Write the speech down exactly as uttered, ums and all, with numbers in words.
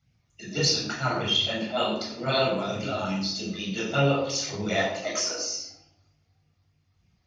This encouraged and helped railroad lines to be developed throughout Texas.